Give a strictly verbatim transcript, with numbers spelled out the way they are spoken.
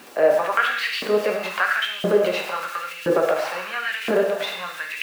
Bo wyobrażam, że sytuacja będzie taka, że będzie się prawdopodobnie debata w Sejmie, ale referendum się nie odbędzie.